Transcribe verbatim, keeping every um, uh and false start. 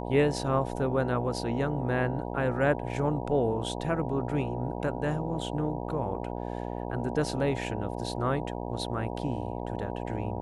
Years after, when I was a young man, I read Jean Paul's terrible dream that there was no God, and the desolation of this night was my key to that dream.